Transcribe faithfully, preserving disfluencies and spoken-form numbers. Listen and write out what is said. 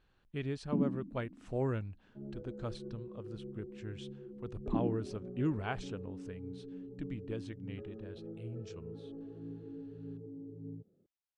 It is, however, quite foreign to the custom of the Scriptures for the powers of irrational things to be designated as angels.